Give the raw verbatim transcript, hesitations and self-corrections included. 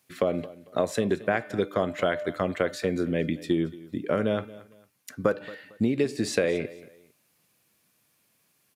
refund. I'll send it back to the contract. The contract sends it maybe to the owner. But needless to say,